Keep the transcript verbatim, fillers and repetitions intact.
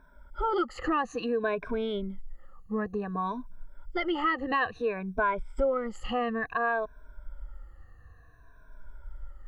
"Who looks cross at you, my queen?" roared the Amal. "Let me have him out here, and by Thor's hammer I'll—"